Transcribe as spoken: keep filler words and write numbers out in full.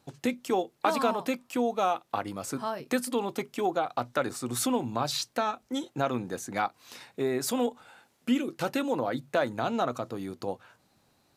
鉄橋、安治川の鉄橋があります、はい、鉄道の鉄橋があったりするその真下になるんですが、えー、そのビル建物は一体何なのかというと